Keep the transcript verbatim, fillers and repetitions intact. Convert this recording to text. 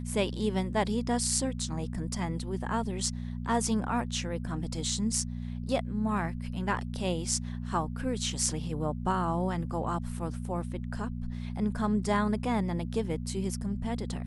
say even that he does certainly contend with others as in archery competitions, yet mark in that case how courteously he will bow and go up for the forfeit cup, and come down again and give it to his competitor.